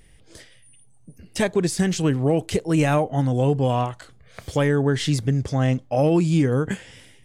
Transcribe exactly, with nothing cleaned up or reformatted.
Tech would essentially roll Kitley out on the low block, player where she's been playing all year,